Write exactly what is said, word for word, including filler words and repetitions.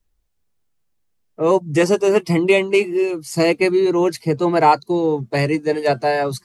और जैसे तैसे ठंडी ठंडी सह के भी रोज खेतों में रात को पहरी देने जाता है।